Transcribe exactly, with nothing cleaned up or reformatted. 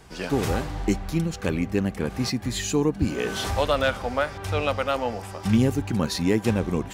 Yeah. Τώρα, εκείνος καλείται να κρατήσει τις ισορροπίες. Όταν έρχομαι, θέλω να περνάμε όμορφα. Μια δοκιμασία για να γνωριστούμε